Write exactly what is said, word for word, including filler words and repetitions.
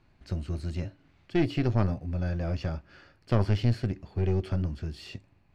正说之见。这一期的话呢，我们来聊一下造车新势力回流传统车企。